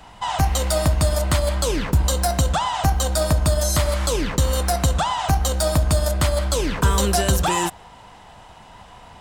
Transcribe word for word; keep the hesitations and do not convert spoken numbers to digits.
I'm just busy.